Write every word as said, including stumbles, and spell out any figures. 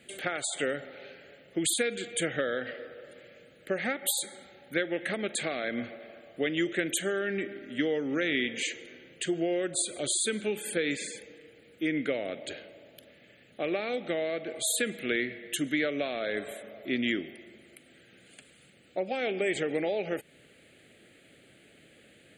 pastor, who said to her, "Perhaps there will come a time when you can turn your rage towards a simple faith in God. Allow God simply to be alive in you." A while later, when all her